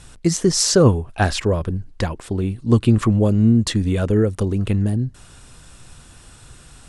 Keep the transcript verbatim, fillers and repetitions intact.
"Is this so?" asked Robin, doubtfully, looking from one to the other of the Lincoln men.